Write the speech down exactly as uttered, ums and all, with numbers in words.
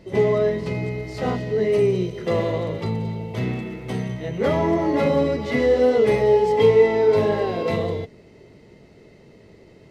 Voice softly call, and no, no Jill is here at all.